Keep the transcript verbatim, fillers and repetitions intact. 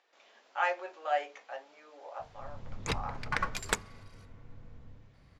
I would like a new alarm clock.